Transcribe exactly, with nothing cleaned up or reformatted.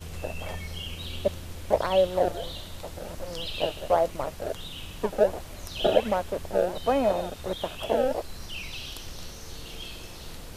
I live at Thrive Market, because Thrive Market carries brands with the highest